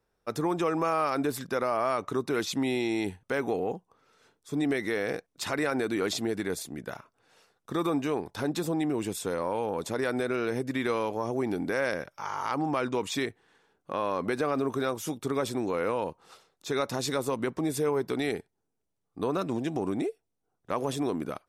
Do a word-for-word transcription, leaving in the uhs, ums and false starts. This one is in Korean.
들어온 지 얼마 안 됐을 때라 그것도 열심히 빼고 손님에게 자리 안내도 열심히 해드렸습니다. 그러던 중 단체 손님이 오셨어요. 자리 안내를 해드리려고 하고 있는데 아무 말도 없이 어, 매장 안으로 그냥 쑥 들어가시는 거예요. 제가 다시 가서 몇 분이세요 했더니 너 나 누군지 모르니? 라고 하시는 겁니다.